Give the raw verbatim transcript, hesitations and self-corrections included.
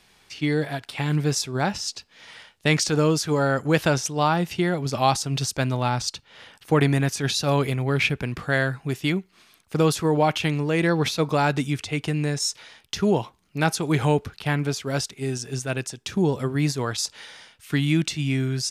here at Canvas Rest. Thanks to those who are with us live here. It was awesome to spend the last forty minutes or so in worship and prayer with you. For those who are watching later, we're so glad that you've taken this tool. And that's what we hope Canvas Rest is, is that it's a tool, a resource for you to use